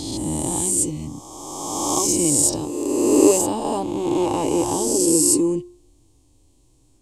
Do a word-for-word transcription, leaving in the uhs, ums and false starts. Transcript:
Minister. U S A, A E A-Resolution.